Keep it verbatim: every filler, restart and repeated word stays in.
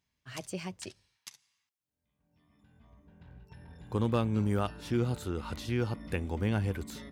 はちはち。この番組は周波数 はちじゅうはちてんごメガヘルツ